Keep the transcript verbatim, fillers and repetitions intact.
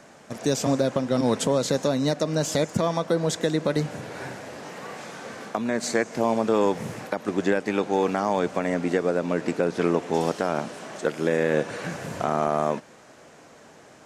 ભારતીય સમુદાય પણ ઘણો ઓછો હશે, તો અહીંયા તમને સેટ થવામાં કોઈ મુશ્કેલી પડી? અમને સેટ થવામાં તો આપણે ગુજરાતી લોકો ના હોય, પણ અહીંયા બીજા બધા મલ્ટીકલ્ચરલ લોકો હતા એટલે